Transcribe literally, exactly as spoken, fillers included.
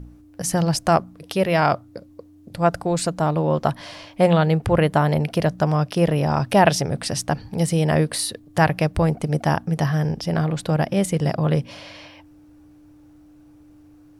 sellaista kirjaa tuhatkuusisataaluvulta, Englannin puritaanin kirjoittamaa kirjaa kärsimyksestä. Ja siinä yksi tärkeä pointti, mitä, mitä hän siinä halusi tuoda esille, oli